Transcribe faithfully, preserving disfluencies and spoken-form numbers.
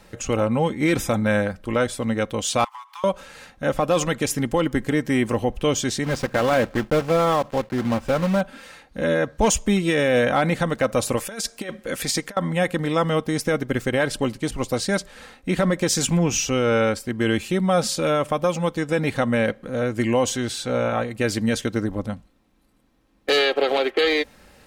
εξ ουρανού ήρθανε τουλάχιστον για το Σάββατο. Ε, φαντάζομαι και στην υπόλοιπη Κρήτη οι βροχοπτώσεις είναι σε καλά επίπεδα από ό,τι μαθαίνουμε. Ε, πώς πήγε, αν είχαμε καταστροφές, και φυσικά μια και μιλάμε ότι είστε αντιπεριφερειάρχης πολιτικής προστασίας, είχαμε και σεισμούς ε, στην περιοχή μας. Ε, φαντάζομαι ότι δεν είχαμε ε, δηλώσεις ε, για ζημιές και οτιδήποτε. Ε, πραγματικά